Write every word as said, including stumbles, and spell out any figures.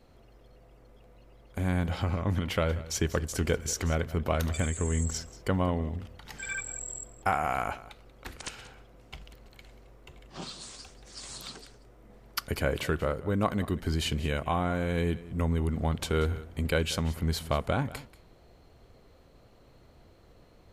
And uh, I'm going to try to see if I can still get the schematic for the biomechanical wings. Come on. Ah. Okay, Trooper, we're not in a good position here. I normally wouldn't want to engage someone from this far back.